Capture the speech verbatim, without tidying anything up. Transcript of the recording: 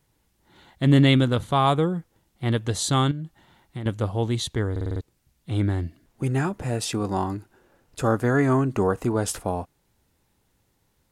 In the name of the Father, and of the Son, and of the Holy Spirit. Amen. We now pass you along to our very own Dorothy Westfall.